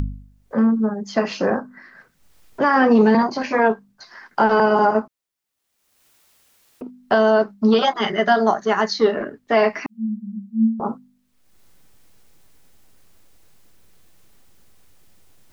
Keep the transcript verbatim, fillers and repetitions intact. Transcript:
嗯，确实。那你们就是呃呃爷爷奶奶的老家去再看吗？